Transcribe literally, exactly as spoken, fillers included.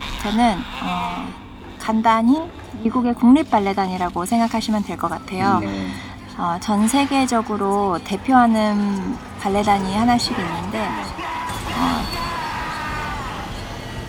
저는 어, 간단히 미국의 국립발레단이라고 생각하시면 될 것 같아요. 네. 어, 전 세계적으로 대표하는 발레단이 하나씩 있는데 어,